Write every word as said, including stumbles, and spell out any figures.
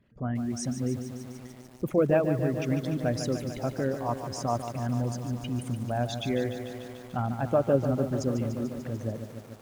playing recently. Before that, we heard Drinky by Sophie Tucker off the Soft Animals E P from last year. Um, I thought that was another Brazilian group because that